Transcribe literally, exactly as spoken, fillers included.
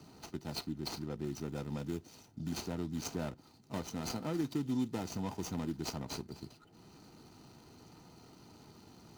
به تصویر رسیده و به اجرا در اومده بیشتر و بیشتر آشنا هستن. آقای دکتر درود بر شما، خوش آمدید به سلام صبح بخیر.